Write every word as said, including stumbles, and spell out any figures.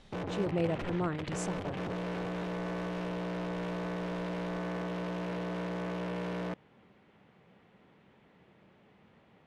She had made up her mind to suffer.